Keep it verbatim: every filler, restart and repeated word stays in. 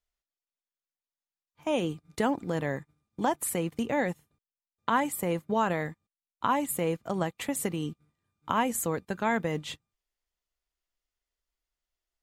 Hey, don't litter. Let's save the earth. I save water. I save electricity. I sort the garbage.